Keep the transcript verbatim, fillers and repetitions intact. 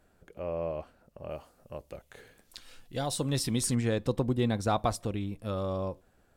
a, a, a tak. Ja osobne si myslím, že toto bude inak zápas, ktorý uh,